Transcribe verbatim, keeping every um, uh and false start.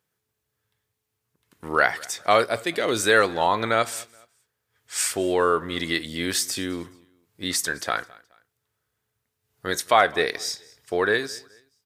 wrecked. I, I think I was there long enough for me to get used to Eastern time. I mean, it's five days, four days.